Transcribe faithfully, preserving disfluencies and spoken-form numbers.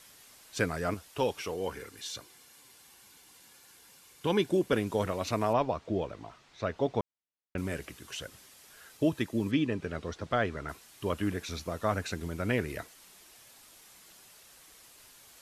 sen ajan talk show-ohjelmissa. Tommy Cooperin kohdalla sana lavakuolema sai kokonaisen merkityksen. Huhtikuun viidentenätoista päivänä tuhatyhdeksänsataakahdeksankymmentäneljä